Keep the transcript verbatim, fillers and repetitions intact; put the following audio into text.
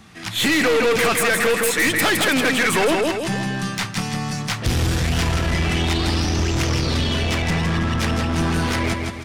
ヒーローの活躍を追体験できるぞ。